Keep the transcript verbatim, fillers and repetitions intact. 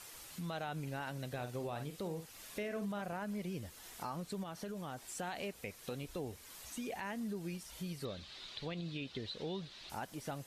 Marami nga ang nagagawa nito pero marami rin ang sumasalungat sa epekto nito. Si Ann Louise Hizon, twenty-eight years old at isang